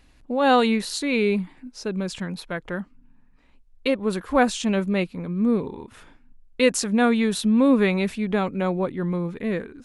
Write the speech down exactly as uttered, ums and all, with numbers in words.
"Well, you see," said Mister Inspector, "it was a question of making a move. It's of no use moving if you don't know what your move is.